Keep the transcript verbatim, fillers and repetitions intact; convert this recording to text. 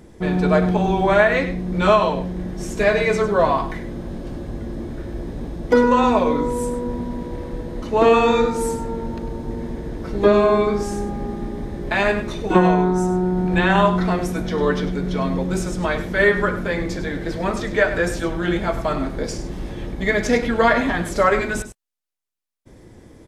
Did I pull away? No. Steady as a rock. Close. Close. Close. And close. Now comes the George of the Jungle. This is my favorite thing to do, because once you get this, you'll really have fun with this. You're going to take your right hand, starting in the